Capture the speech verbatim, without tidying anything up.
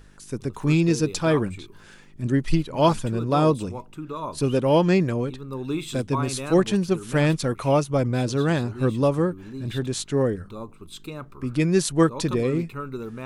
that the queen is a tyrant, and repeat often and loudly, so that all may know it, that the misfortunes of France are caused by Mazarin, her lover and her destroyer. Begin this work today,